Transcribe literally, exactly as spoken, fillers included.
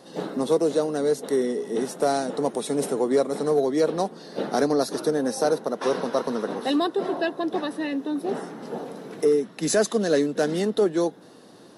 Nosotros ya una vez que esta, toma posición este gobierno, este nuevo gobierno, haremos las gestiones necesarias para poder contar con el recurso. ¿El monto total cuánto va a ser entonces? Eh, quizás con el ayuntamiento yo